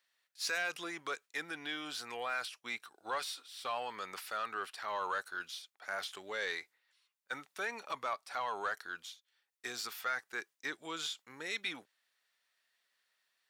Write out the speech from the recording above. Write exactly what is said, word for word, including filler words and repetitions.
Sadly, but in the news in the last week, Russ Solomon, the founder of Tower Records, passed away. And the thing about Tower Records is the fact that it was maybe